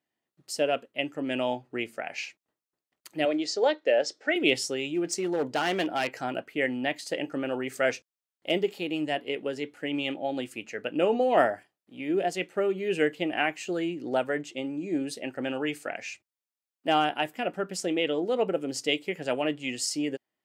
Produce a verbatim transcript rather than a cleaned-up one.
set up incremental refresh. Now, when you select this, previously, you would see a little diamond icon appear next to incremental refresh, indicating that it was a premium-only feature, but no more. You, as a pro user, can actually leverage and use incremental refresh. Now, I've kind of purposely made a little bit of a mistake here because I wanted you to see the,